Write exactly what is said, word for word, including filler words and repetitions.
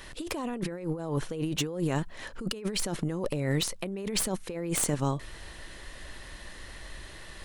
He got on very well with Lady Julia, who gave herself no airs and made herself very civil.